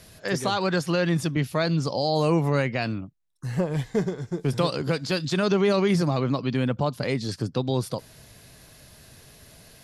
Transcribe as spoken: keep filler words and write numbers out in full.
It's again. like we're just learning to be friends all over again. Because do, do you know the real reason why we've not been doing a pod for ages? Because Double stopped